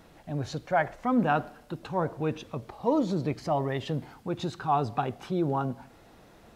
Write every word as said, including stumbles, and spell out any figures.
And we subtract from that the torque which opposes the acceleration, which is caused by T one